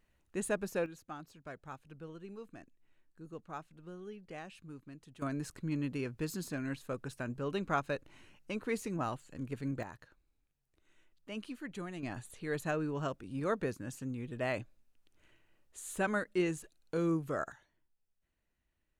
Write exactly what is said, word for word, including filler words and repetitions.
This episode is sponsored by Profitability Movement. Google Profitability Movement to join this community of business owners focused on building profit, increasing wealth, and giving back. Thank you for joining us. Here is how we will help your business and you today. Summer is over.